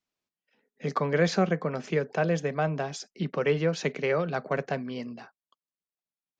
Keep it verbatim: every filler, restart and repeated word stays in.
El Congreso reconoció tales demandas y por ello se creó la Cuarta Enmienda.